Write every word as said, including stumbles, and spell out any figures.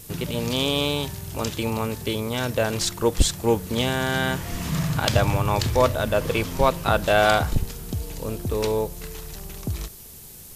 Mungkin ini mounting-mountingnya dan skrup-skrupnya, ada monopod, ada tripod, ada untuk